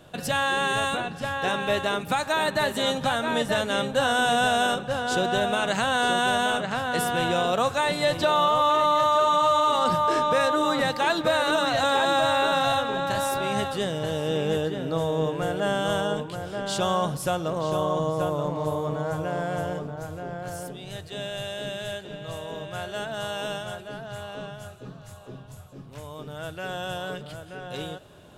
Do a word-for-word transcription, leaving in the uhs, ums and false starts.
دم به دم فقط از این غم میزنم دم شده مرهم اسم یار و غی جان به روی قلبم تسبیح جن و ملک شاه سلام علیک تسبیح جن و ملک سلام علیک